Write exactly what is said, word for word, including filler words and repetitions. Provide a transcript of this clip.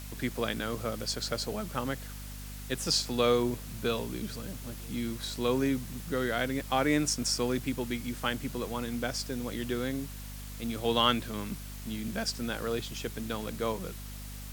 people I know who have a successful webcomic, it's a slow build usually. Like you slowly grow your audience, and slowly people be, you find people that want to invest in what you're doing, and you hold on to them. You invest in that relationship and don't let go of it.